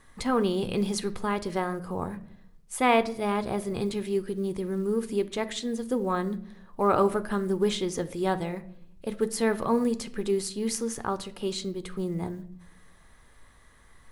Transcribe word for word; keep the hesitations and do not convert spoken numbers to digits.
Tony, in his reply to Valancourt, said that as an interview could neither remove the objections of the one or overcome the wishes of the other, it would serve only to produce useless altercation between them.